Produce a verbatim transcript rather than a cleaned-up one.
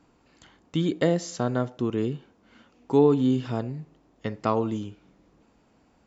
T S Sinnathuray Goh Yihan and Tao Li